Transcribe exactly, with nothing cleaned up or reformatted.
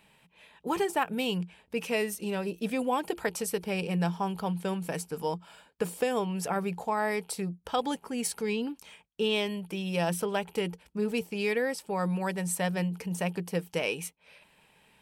What does that mean? Because, you know, if you want to participate in the Hong Kong Film Festival, the films are required to publicly screen in the uh, selected movie theaters for more than seven consecutive days.